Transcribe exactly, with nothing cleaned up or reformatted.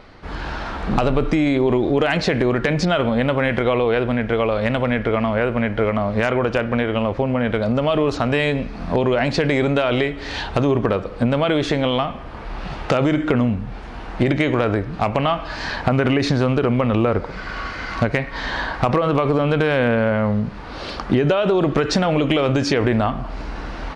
அதை பற்றி ஒரு ஒரு ஆங்ஸைட்டி, ஒரு டென்ஷனாக இருக்கும். என்ன பண்ணிகிட்டு இருக்காளோ, ஏது பண்ணிகிட்டு இருக்காளோ, என்ன பண்ணிகிட்டு இருக்கானோ, ஏது பண்ணிகிட்டு இருக்கானோ, யார் கூட சேட் பண்ணியிருக்காங்களோ, ஃபோன் பண்ணிட்டு இருக்காங்க, இந்த மாதிரி ஒரு சந்தேகம், ஒரு ஆங்ஸைட்டி இருந்தாலே அது உருப்படாது. இந்த மாதிரி விஷயங்கள்லாம் தவிர்க்கணும், இருக்கக்கூடாது. அப்போனா அந்த ரிலேஷன்ஸ் வந்து ரொம்ப நல்லாயிருக்கும். ஓகே. அப்புறம் வந்து பார்க்குறது வந்துட்டு ஏதாவது ஒரு பிரச்சனை உங்களுக்குள்ளே வந்துச்சு அப்படின்னா